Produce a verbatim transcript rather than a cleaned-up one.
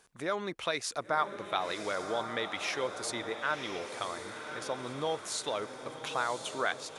The only place about the valley where one may be sure to see the annual kind is on the north slope of Clouds Rest,